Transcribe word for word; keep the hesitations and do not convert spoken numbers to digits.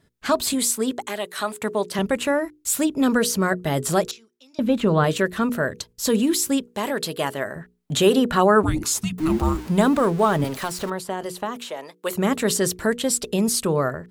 Helps you sleep at a comfortable temperature? Sleep Number Smart Beds let you individualize your comfort so you sleep better together. J D Power ranks Sleep Number number one in customer satisfaction with mattresses purchased in-store.